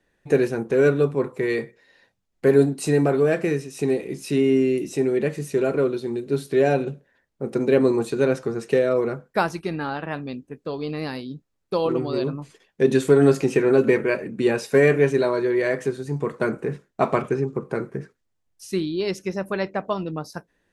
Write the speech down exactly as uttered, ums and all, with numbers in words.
Interesante verlo porque, pero sin embargo, vea que si, si, si si no hubiera existido la revolución industrial, no tendríamos muchas de las cosas que hay ahora. Casi que nada realmente, todo viene de ahí, todo lo Ujú. moderno. Ellos fueron los que hicieron las vía- vías férreas y la mayoría de accesos importantes, apartes importantes. Sí, es que esa fue la etapa donde más